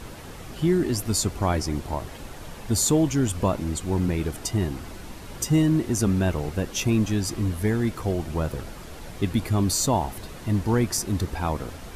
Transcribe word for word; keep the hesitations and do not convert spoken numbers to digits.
Here is the surprising part. The soldiers' buttons were made of tin. Tin is a metal that changes in very cold weather. It becomes soft and breaks into powder.